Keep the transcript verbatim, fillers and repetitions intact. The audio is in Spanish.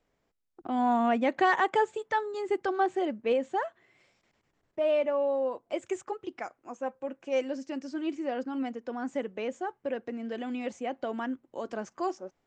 Ay, acá, acá sí también se toma cerveza, pero es que es complicado, o sea, porque los estudiantes universitarios normalmente toman cerveza, pero dependiendo de la universidad toman otras cosas.